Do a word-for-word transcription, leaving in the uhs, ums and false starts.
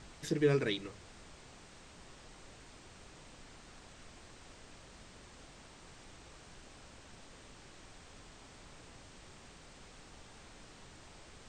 servir al reino.